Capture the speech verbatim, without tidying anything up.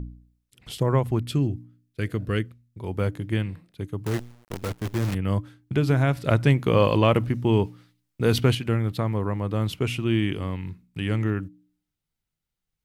Start off with two. Take a break. Go back again. Take a break. Go back again. You know, it doesn't have to. I think uh, a lot of people, especially during the time of Ramadan, especially um, the younger